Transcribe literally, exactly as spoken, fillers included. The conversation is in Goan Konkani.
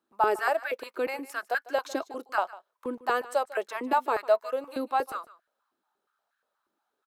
बाजारपेठीकडेन सतत लक्ष उरता पूण तांचो प्रचंड फायदो करून घेवपाचो.